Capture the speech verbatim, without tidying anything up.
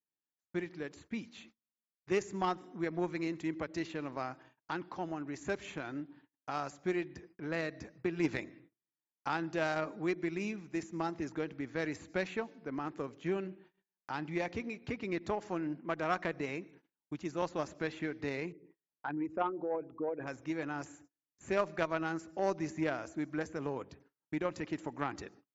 Spirit-led speech. This month, we are moving into impartation of our uncommon reception, uh, Spirit-led believing. And uh, we believe this month is going to be very special, the month of June. And we are kicking, kicking it off on Madaraka Day, which is also a special day. And we thank God, God has given us self-governance all these years. We bless the Lord. We don't take it for granted.